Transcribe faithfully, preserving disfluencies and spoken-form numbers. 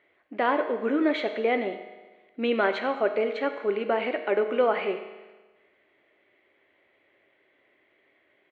दार उघडू न शकल्याने मी माझ्या हॉटेलच्या खोलीबाहेर अडकलो आहे.